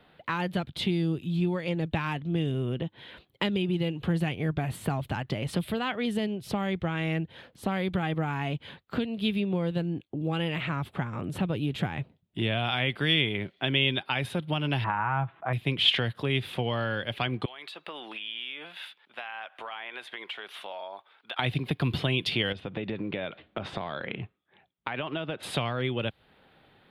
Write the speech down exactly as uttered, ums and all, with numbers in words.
adds up to you were in a bad mood and maybe didn't present your best self that day. So for that reason, sorry, Brian. Sorry, Bri Bri. Couldn't give you more than one and a half crowns. How about you, Trey? Yeah, I agree. I mean, I said one and a half. I think strictly for if I'm going to believe that Brian is being truthful, I think the complaint here is that they didn't get a sorry. I don't know that sorry would have